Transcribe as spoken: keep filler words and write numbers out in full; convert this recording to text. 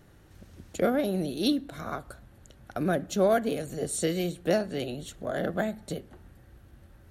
During the epoch, a majority of the city's buildings were erected.